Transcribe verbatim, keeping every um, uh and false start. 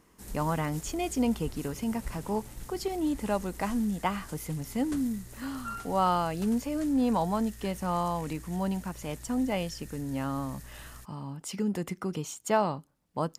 영어랑 친해지는 계기로 생각하고 꾸준히 들어볼까 합니다. 웃음 웃음. 와, 임세훈님 어머니께서 우리 굿모닝 팝스 애청자이시군요. 어, 지금도 듣고 계시죠? 멋